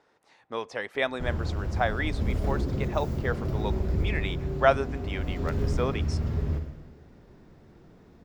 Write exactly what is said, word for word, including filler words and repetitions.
Military family members and retirees will be forced to get health care from the local community rather than D O D-run facilities.